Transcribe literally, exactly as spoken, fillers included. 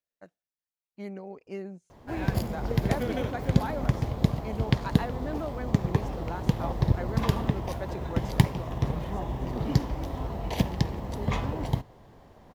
you know, is we, the earth is like a virus. You know, I, I remember when we released the last album, I remember one of the prophetic words I got.